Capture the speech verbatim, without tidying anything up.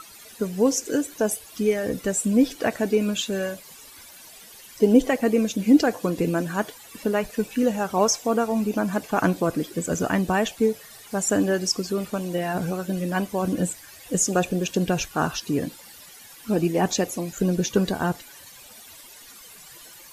bewusst ist, dass dir das nicht-akademische, den nicht-akademischen Hintergrund, den man hat, vielleicht für viele Herausforderungen, die man hat, verantwortlich ist. Also ein Beispiel, was da in der Diskussion von der Hörerin genannt worden ist, ist zum Beispiel ein bestimmter Sprachstil oder die Wertschätzung für eine bestimmte Art